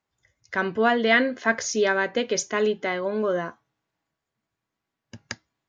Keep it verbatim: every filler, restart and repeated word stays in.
Kanpoaldean faxia batek estalita egongo da.